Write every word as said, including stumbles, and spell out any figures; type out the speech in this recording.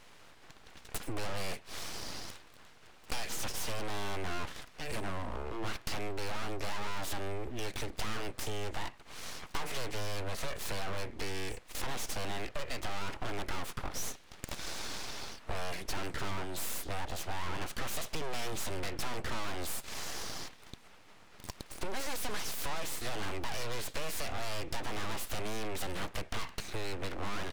vuole ecstasy man or, you know, working beyond the hours and you could guarantee that every day with it for you would be first training out the door on the golf course. With John Collins there as well, and of course it's been mentioned that John Collins, he wasn't so much forced on him, but he was basically given a list of names and had to pick who he would want.